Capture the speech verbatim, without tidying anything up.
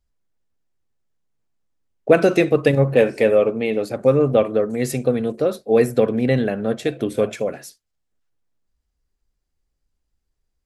¿Cuánto tiempo tengo que, que dormir? O sea, ¿puedo dor- dormir cinco minutos o es dormir en la noche tus ocho horas?